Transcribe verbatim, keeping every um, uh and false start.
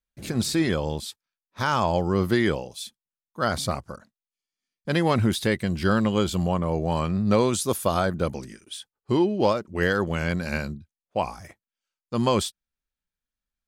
Conceals, how reveals. Grasshopper. Anyone who's taken Journalism one oh one knows the five W's. Who, what, where, when, and why. The most